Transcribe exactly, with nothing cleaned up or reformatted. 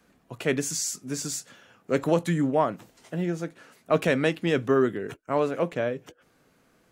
okay, this is this is like, what do you want? And he was like, okay, make me a burger. I was like, okay.